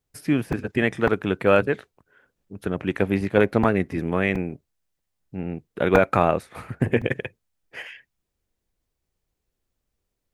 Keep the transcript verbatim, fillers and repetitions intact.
Si usted ya tiene claro que lo que va a hacer, usted no aplica física electromagnetismo en mm, algo de acabados.